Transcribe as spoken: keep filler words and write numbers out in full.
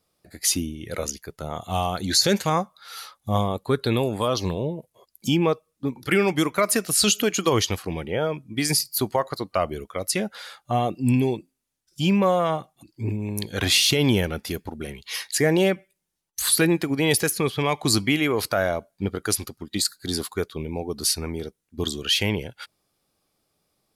как си разликата. А, и освен това, а, което е много важно, имат примерно бюрокрацията също е чудовищна в Румъния. Бизнесите се оплакват от тази бюрокрация, а, но има м- решение на тия проблеми. Сега ние в последните години естествено сме малко забили в тая непрекъсната политическа криза, в която не могат да се намират бързо решения.